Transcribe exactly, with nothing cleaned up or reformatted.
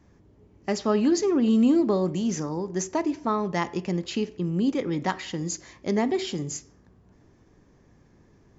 As for using renewable diesel, the study found that it can achieve immediate reductions in emissions.